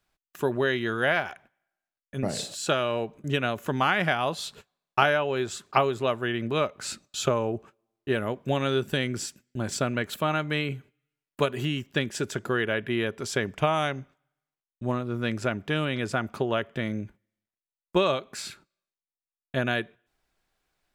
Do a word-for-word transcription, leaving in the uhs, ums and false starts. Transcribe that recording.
for where you're at. And right. so, you know, from my house, I always, I always love reading books. So, you know, one of the things, my son makes fun of me, but he thinks it's a great idea at the same time. One of the things I'm doing is I'm collecting books, and I